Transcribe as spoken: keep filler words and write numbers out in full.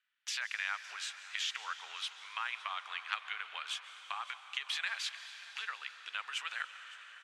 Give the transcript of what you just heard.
Second half was historical. It was mind-boggling how good it was. Bob Gibson-esque. Literally, the numbers were there.